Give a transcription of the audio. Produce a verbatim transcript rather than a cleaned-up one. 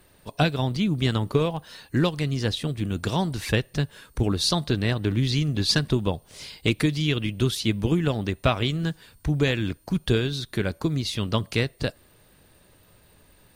agrandie ou bien encore l'organisation d'une grande fête pour le centenaire de l'usine de Saint-Auban. Et que dire du dossier brûlant des parines, poubelles coûteuses que la commission d'enquête